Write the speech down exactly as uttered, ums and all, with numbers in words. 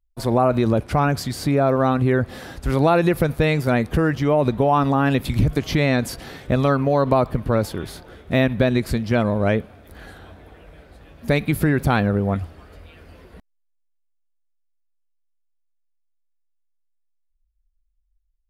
A lot of the electronics you see out around here. There's a lot of different things, and I encourage you all to go online if you get the chance and learn more about compressors and Bendix in general, right? Thank you for your time, everyone.